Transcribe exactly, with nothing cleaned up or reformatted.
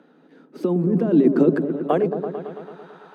संविधा लेखक आणि